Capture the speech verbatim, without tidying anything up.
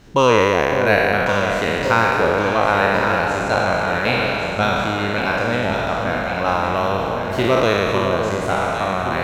เปิดแต่จะเขียนค่าเกิดหรือว่าอะไรนะศีรษะอย่างนี้บางทีมันอาจจะไม่เหมาะกับแบบของเราเราคิดว่าตัวเองเป็นคนเหนือศีรษะประมาณไหน